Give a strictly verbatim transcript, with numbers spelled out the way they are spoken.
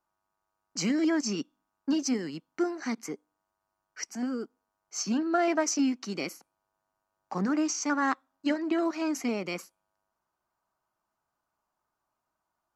じゅうよじにじゅういっぷん発、普通、新前橋行きです。この列車はよん両編成です。